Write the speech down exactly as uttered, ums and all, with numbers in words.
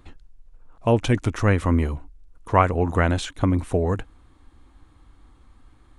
"I'll take the tray from you," cried Old Grannis, coming forward.